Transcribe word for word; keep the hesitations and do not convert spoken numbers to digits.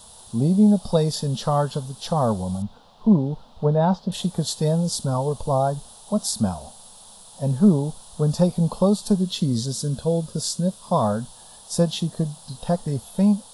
leaving the place in charge of the charwoman, who, when asked if she could stand the smell, replied, "What smell?" and who, when taken close to the cheeses and told to sniff hard, said she could detect a faint